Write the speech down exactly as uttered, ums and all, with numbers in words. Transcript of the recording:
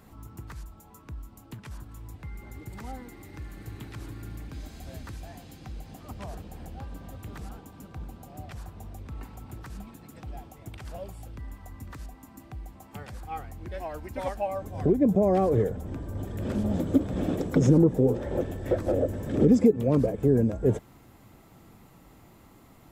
We took a par. We can par out here. This is number four. It is getting warm back here, isn't it? It's